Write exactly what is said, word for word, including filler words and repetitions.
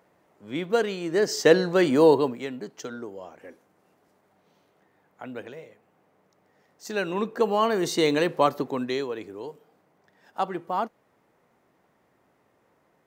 விபரீத செல்வ யோகம் என்று சொல்லுவார்கள். அன்பர்களே, சில நுணுக்கமான விஷயங்களை பார்த்து கொண்டே வருகிறோம். அப்படி பார்த்து